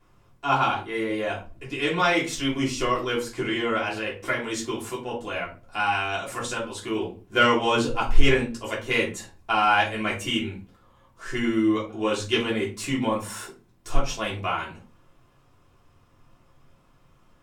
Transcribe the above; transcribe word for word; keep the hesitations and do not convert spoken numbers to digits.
Uh-huh, yeah, yeah, yeah. In my extremely short-lived career as a primary school football player uh, for Semple School, there was a parent of a kid uh, in my team who was given a two-month touchline ban.